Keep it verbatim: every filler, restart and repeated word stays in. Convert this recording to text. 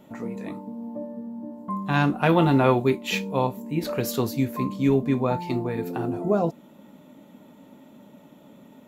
reading. And I want to know which of these crystals you think you'll be working with and who else.